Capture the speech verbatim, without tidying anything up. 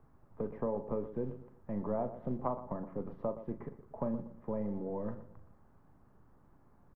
Patrol posted, and grab some popcorn for the subsequent flame war.